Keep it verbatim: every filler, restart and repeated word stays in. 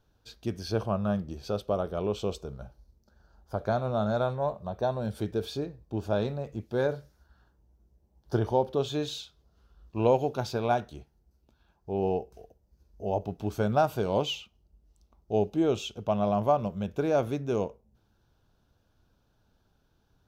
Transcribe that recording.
και τις έχω ανάγκη. Σας παρακαλώ, σώστε με. Θα κάνω έναν έρανο να κάνω εμφύτευση που θα είναι υπέρ τριχόπτωσης λόγω Κασελάκη. Ο, ο από πουθενά Θεός, ο οποίος, επαναλαμβάνω, με τρία βίντεο